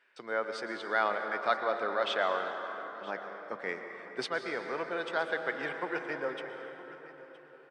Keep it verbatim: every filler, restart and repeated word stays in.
some of the other cities around, and they talk about their rush hour. I'm like, okay, this might be a little bit of traffic, but you don't really know.